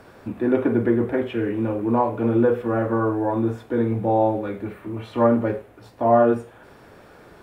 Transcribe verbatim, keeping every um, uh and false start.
they look at the bigger picture. You know, we're not gonna live forever. We're on this spinning ball, like we're surrounded by stars.